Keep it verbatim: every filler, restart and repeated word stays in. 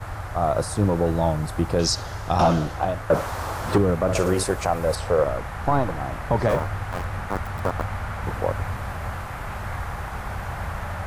uh, assumable loans because um, I ended up doing a bunch of research on this for a client of mine. Okay. So, before.